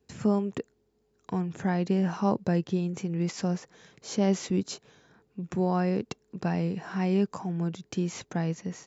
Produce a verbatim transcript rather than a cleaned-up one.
firmed on Friday helped by gains in resource shares which buoyed by higher commodities prices